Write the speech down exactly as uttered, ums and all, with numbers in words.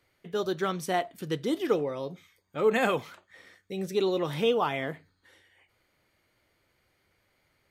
build a drum set for the digital world, oh no, things get a little haywire.